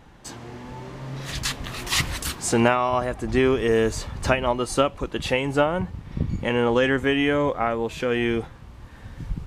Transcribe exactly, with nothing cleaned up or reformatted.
So now all I have to do is tighten all this up, put the chains on, and in a later video I will show you